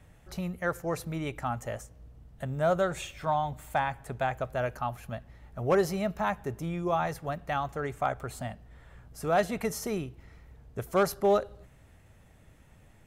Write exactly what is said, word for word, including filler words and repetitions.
thirteen Air Force Media Contest, another strong fact to back up that accomplishment. And what is the impact? The D U Is went down thirty-five percent. So as you can see, the first bullet,